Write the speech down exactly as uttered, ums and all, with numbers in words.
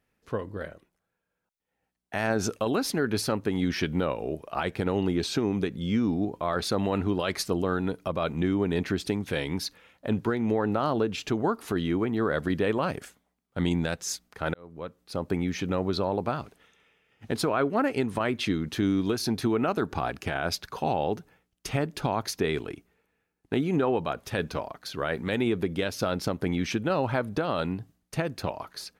program. As a listener to Something You Should Know, I can only assume that you are someone who likes to learn about new and interesting things and bring more knowledge to work for you in your everyday life. I mean, that's kind of what Something You Should Know is all about. And so I want to invite you to listen to another podcast called TED Talks Daily. Now, you know about TED Talks, right? Many of the guests on Something You Should Know have done TED Talks.